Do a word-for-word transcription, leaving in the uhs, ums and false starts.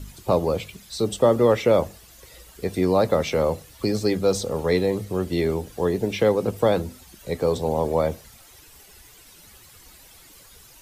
published, subscribe to our show. If you like our show, please leave us a rating, review, or even share with a friend. It goes a long way.